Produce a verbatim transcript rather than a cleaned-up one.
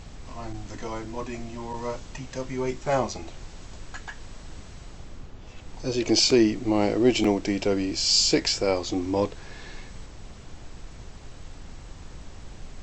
I'm the guy modding your uh, D W eight thousand. As you can see, my original D W six thousand mod